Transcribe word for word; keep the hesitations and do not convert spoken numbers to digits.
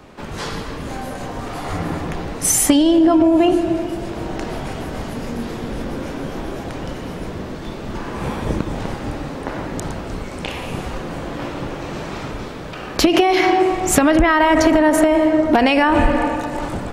Seeing a movie, ठीक है, समझ में आ रहा है अच्छी तरह से, बनेगा।